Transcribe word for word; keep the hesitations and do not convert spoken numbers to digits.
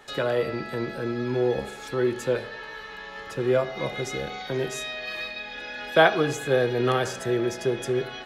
Escalate and, and, and morph through to to the opposite, and it's that was the, the nicety was to, to